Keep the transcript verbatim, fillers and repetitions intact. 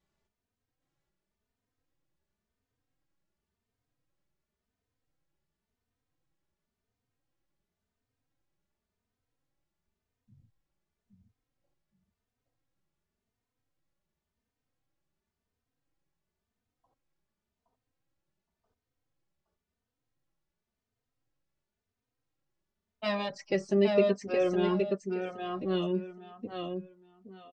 Evet, kesinlikle Evet, katılıyorum ya. kesinlikle katılıyorum ya. Evet. Evet. Evet.